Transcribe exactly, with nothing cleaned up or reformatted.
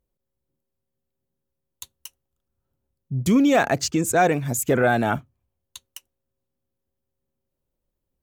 Duniya a cikin tsarin hasken rana.